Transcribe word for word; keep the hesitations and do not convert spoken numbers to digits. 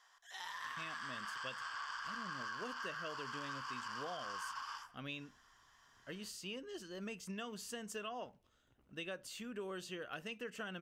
encampments, but I don't know what the hell they're doing with these walls. I mean, are you seeing this? It makes no sense at all. They got two doors here. I think they're trying to